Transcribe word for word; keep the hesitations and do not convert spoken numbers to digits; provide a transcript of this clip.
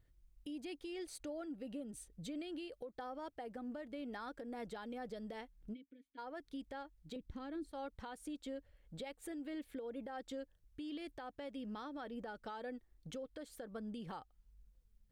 Ezekiel stone Wiggins, जि'नें गी Ottawa पैगम्बर दे नांऽ कन्नै जानेआ जंदा ऐ, ने प्रस्तावत कीता जे ठारां सौ ठासी च जैक्सनविल, फ्लोरिडा च पीले तापै दी महामारी दा कारण जोतश सरबंधी हा।